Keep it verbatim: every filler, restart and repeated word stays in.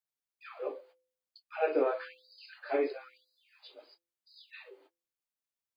あなたは神様に立ちます。